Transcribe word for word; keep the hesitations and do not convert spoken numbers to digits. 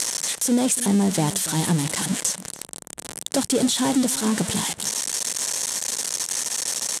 zunächst einmal wertfrei anerkannt. Doch die entscheidende Frage bleibt: